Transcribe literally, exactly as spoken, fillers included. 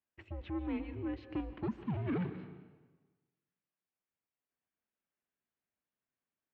Definitivamente, acho que é impossível.